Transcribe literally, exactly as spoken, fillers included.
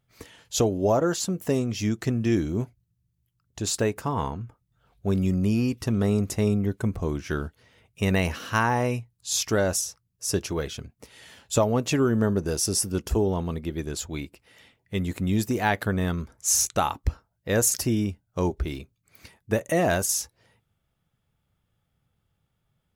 So what are some things you can do to stay calm when you need to maintain your composure in a high stress situation? So I want you to remember this. This is the tool I'm going to give you this week. And you can use the acronym STOP, S T O P. The S